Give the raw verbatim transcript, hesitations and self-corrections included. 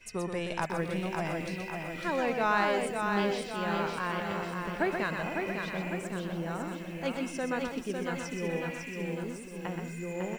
will be Aboriginal land. Hello guys, Nish here. I am the co-founder of Shameless Media. Thank you so much for giving us your ears and your